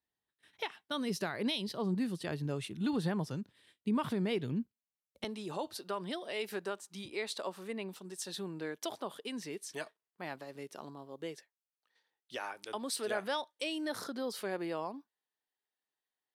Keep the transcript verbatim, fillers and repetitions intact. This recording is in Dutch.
Ja, dan is daar ineens als een duveltje uit een doosje Lewis Hamilton. Die mag weer meedoen. En die hoopt dan heel even dat die eerste overwinning van dit seizoen er toch nog in zit. Ja. Maar ja, wij weten allemaal wel beter. Ja, dat, Al moesten we ja. daar wel enig geduld voor hebben, Johan.